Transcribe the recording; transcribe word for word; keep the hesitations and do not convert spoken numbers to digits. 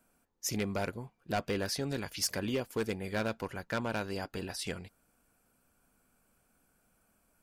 Sin embargo, la apelación de la Fiscalía fue denegada por la Cámara de Apelaciones.